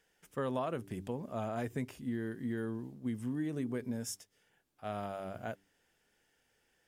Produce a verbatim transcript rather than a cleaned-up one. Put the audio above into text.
For a lot of people, uh, I think you're you're we've really witnessed uh, at